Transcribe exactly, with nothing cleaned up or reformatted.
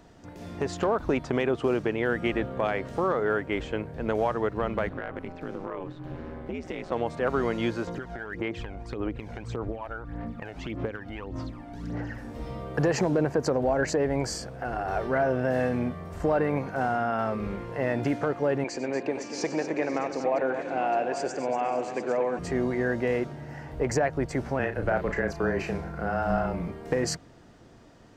Historically, tomatoes would have been irrigated by furrow irrigation and the water would run by gravity through the rows. These days, almost everyone uses drip irrigation so that we can conserve water and achieve better yields. Additional benefits are the water savings. Uh, rather than flooding um, and deep percolating significant, significant amounts of water, uh, this system allows the grower to irrigate exactly to plant evapotranspiration. Um, basically,